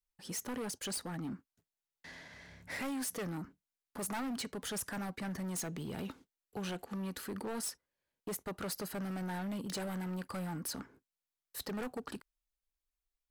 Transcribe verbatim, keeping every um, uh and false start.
Historia z przesłaniem. Hej Justyno, poznałem Cię poprzez kanał Piąte Nie Zabijaj. Urzekł mnie Twój głos, jest po prostu fenomenalny i działa na mnie kojąco. W tym roku kliknąłem